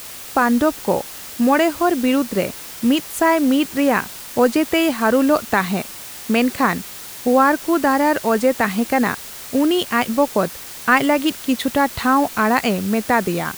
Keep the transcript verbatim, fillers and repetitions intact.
ᱯᱟᱱᱰᱚᱵ ᱠᱚ ᱢᱚᱬᱮ ᱦᱚᱲ ᱵᱤᱨᱩᱫᱽ ᱨᱮ ᱢᱤᱫᱥᱟᱭ ᱢᱤᱫ ᱨᱮᱭᱟᱜ ᱚᱡᱮᱛᱮᱭ ᱦᱟᱨᱩᱞᱚᱜ ᱛᱟᱦᱮᱸ, ᱢᱮᱱᱠᱷᱟᱱ ᱳᱭᱟᱨᱠᱩᱫᱟᱨᱟᱨ ᱚᱡᱮ ᱛᱟᱦᱮᱸ ᱠᱟᱱᱟ ᱩᱱᱤ ᱟᱡ ᱵᱚᱠᱚᱛ ᱟᱡ ᱞᱟᱹᱜᱤᱫ ᱠᱤᱪᱷᱩᱴᱟ ᱴᱷᱟᱣ ᱟᱲᱟᱜ ᱮ ᱢᱮᱛᱟ ᱫᱮᱭᱟ ᱾